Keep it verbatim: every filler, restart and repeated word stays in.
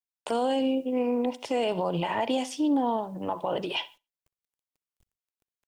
todo el este de volar y así no, no podría.